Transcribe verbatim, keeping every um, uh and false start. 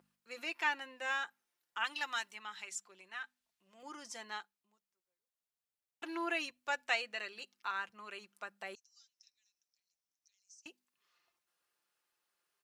ವಿವೇಕಾನಂದ ಆಂಗ್ಲ ಮಾಧ್ಯಮ ಹೈಸ್ಕೂಲಿನ ಮೂರು ಜನ ಮುತ್ತುಗಳು ಆರುನೂರ ಇಪ್ಪತ್ತೈದರಲ್ಲಿ ಆರುನೂರ ಇಪ್ಪತ್ತೈದು